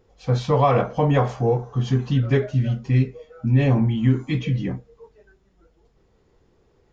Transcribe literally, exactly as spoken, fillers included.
Ce sera la première fois que ce type d'activité naît en milieu étudiant.